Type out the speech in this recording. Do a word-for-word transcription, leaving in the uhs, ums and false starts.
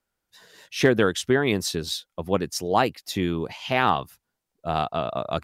share their experiences of what it's like to have uh, a, a